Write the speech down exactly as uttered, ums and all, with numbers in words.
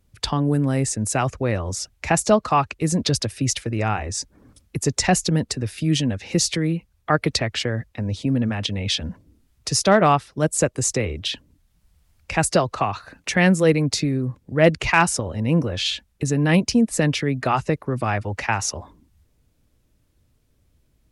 Tongwyn Lais in South Wales, Castell Coch isn't just a feast for the eyes. It's a testament to the fusion of history, architecture, and the human imagination. To start off, let's set the stage. Castell Coch, translating to Red Castle in English, is a nineteenth century Gothic revival castle.